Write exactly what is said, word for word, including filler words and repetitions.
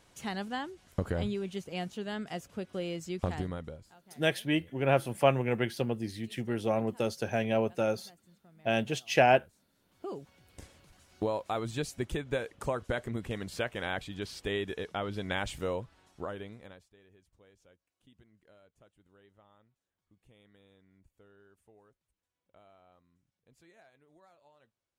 ten of them. Okay. And you would just answer them as quickly as you can. I'll do my best. Okay. Next week, we're going to have some fun. We're going to bring some of these YouTubers on with us to hang out with us and just chat. Who? Well, I was just the kid that Clark Beckham who came in second. I actually just stayed. I was in Nashville writing, and I stayed at his place. I keep in uh, touch with Rayvon, who came in third, fourth. Um, and so, yeah, and we're all on a